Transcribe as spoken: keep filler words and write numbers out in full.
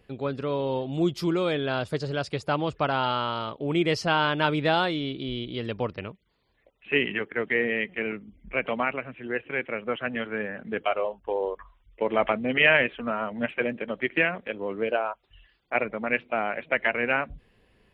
Encuentro muy chulo en las fechas en las que estamos para unir esa Navidad y, y, y el deporte, ¿no? Sí, yo creo que, que el retomar la San Silvestre tras dos años de, de parón por, por la pandemia es una, una excelente noticia, el volver a, a retomar esta, esta carrera